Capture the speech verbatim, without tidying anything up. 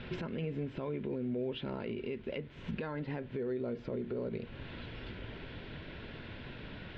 If something is insoluble in water, it, it's going to have very low solubility.